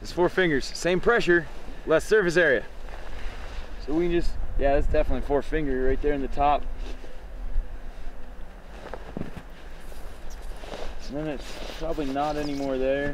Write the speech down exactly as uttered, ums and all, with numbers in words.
It's four fingers, same pressure, less surface area. So we can just, yeah, that's definitely four finger right there in the top. And then it's probably not anymore there.